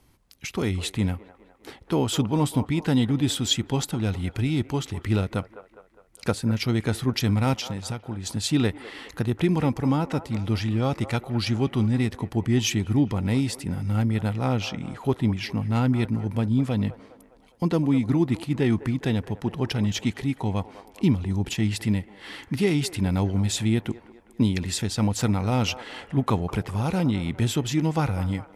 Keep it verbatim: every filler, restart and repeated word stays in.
Što je istina? To sudbonosno pitanje ljudi su si postavljali i prije i poslije Pilata. Kad se na čovjeka sruče mračne, zakulisne sile, kad je primoran promatrati ili doživljavati kako u životu nerijetko pobjeđuje gruba neistina, namjerna laž i hotimično namjerno obmanjivanje, onda mu i grudi kidaju pitanja poput očajničkih krikova: ima li uopće istine? Gdje je istina na ovome svijetu? Nije li sve samo crna laž, lukavo pretvaranje i bezobzirno varanje?